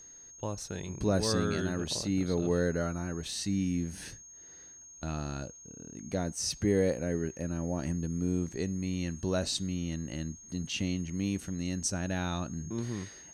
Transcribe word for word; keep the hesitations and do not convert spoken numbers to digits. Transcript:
blessing, blessing, word, and I receive a word, and I receive uh, God's Spirit, and I re- and I want Him to move in me and bless me and and, and change me from the inside out, and mm-hmm.